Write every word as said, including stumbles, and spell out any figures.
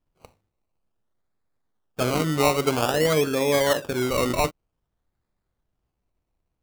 تمام، واخده معايا واللي هو وقت ال- القطر